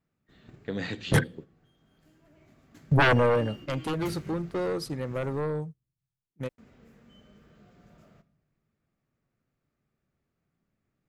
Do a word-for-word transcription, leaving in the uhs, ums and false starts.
que me dé tiempo. Bueno, bueno, entiendo su punto, sin embargo, me